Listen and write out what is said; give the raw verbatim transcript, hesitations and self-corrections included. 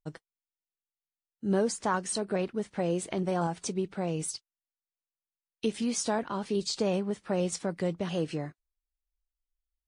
Most dogs are great with praise and they love to be praised. If you start off each day with praise for good behavior,